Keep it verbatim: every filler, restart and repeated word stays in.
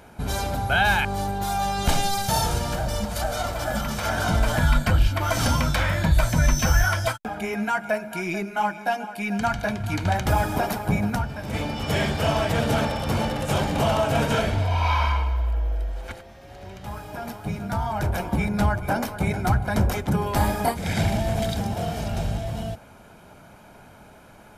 Back. Naughty, naughty, naughty, मैं naughty, naughty. Naughty, naughty, naughty, naughty, तो